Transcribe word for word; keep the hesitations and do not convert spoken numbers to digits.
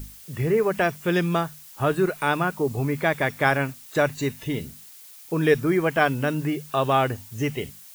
धेरैवटा फिल्ममा हजुरआमाको भूमिकाका कारण चर्चित थिइन्। उनले दुईवटा नन्दी अवार्ड जितिन्।